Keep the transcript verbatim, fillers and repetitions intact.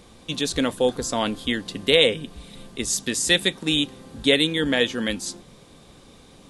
Just going to focus on here today is specifically getting your measurements